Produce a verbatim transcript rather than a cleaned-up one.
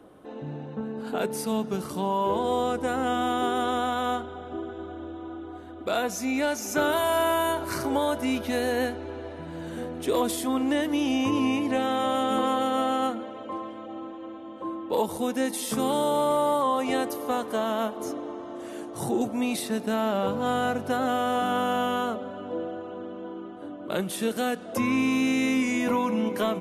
حتی بخوادم بعضی از زخما دیگه جاشون نمیرم، با خودت شاید فقط خوب میشه دردم. من چقدر دیر اون غم